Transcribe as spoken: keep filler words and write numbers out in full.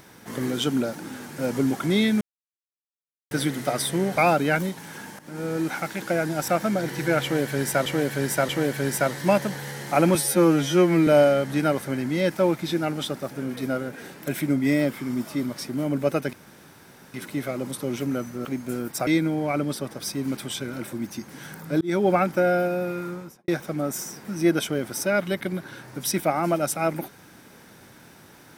الجملة بالمكنين التزويد بتاع السوق عار يعني الحقيقة يعني أصلا ثم ارتفاع شوية في سعر شوية في سعر شوية في سعر الطماطم على مستوى الجملة بدينار وثمانمية تو كي جينا على المشروع تخدم بدينار ألفين ومئة ألفين ومئتين ماكسيموم. البطاطا كيف كيف على مستوى الجملة بقريب تسعين وعلى مستوى التفصيل ما تفوتش ألف ومئتين اللي هو معناتها صحيح ثم زيادة شوية في السعر لكن بصفة عامة الأسعار